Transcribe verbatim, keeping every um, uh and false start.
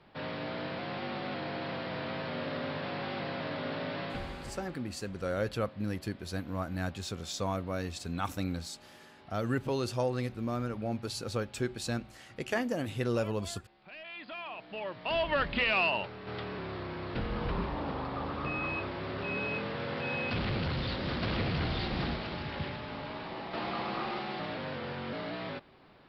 The same can be said with IOTA, up nearly two percent right now, just sort of sideways to nothingness. Uh, Ripple is holding at the moment at one percent, sorry, two percent. It came down and hit a level of support. Pays off for overkill.